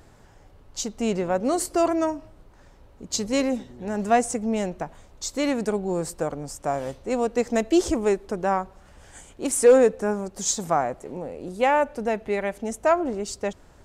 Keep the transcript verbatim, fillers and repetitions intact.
четыре в одну сторону, и четыре на два сегмента, четыре в другую сторону ставит. И вот их напихивает туда, и все это вот ушивает. Я туда перьев не ставлю, я считаю,